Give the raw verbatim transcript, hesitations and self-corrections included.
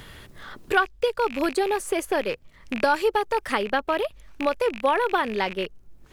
ପ୍ରତ୍ୟେକ ଭୋଜନ ଶେଷରେ ଦହି ଭାତ ଖାଇବା ପରେ ମୋତେ ବଳବାନ୍ ଲାଗେ।